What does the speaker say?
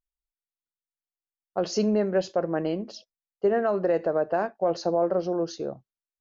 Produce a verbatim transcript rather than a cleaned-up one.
Els cinc membres permanents tenen el dret a vetar qualsevol resolució.